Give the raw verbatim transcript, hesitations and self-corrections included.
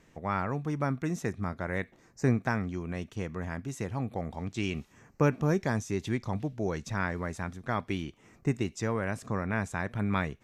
บอกว่าโรงพยาบาล Princess Margaret ซึ่งตั้งอยู่ในเขตบริหารพิเศษฮ่องกงของจีนเปิดเผยการเสียชีวิตของผู้ป่วยชายวัยสามสิบเก้าปีที่ติดเชื้อไวรัสโคโรนาสายพันธุ์ใหม่